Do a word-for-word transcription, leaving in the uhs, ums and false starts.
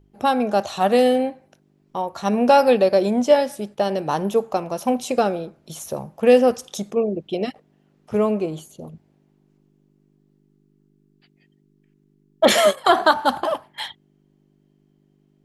도파민과 다른 어, 감각을 내가 인지할 수 있다는 만족감과 성취감이 있어. 그래서 기쁨을 느끼는 그런 게 있어.